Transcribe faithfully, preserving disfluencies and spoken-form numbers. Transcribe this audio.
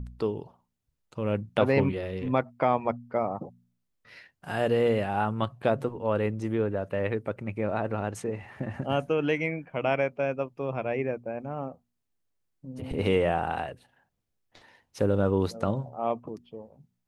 तो थोड़ा टफ अरे हो गया है ये। मक्का मक्का। अरे यार मक्का तो ऑरेंज भी हो जाता है फिर पकने के बाद बाहर से। हाँ तो लेकिन खड़ा रहता है तब तो हरा ही रहता है ना। हम्म, हे यार। चलो मैं पूछता चलो हूँ। आप पूछो।